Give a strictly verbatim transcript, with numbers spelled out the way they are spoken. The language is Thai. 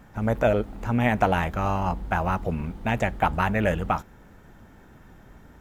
ถ้าไม่เตอถ้าไม่อันตรายก็แปลว่าผมน่าจะกลับบ้านได้เลยหรือเปล่า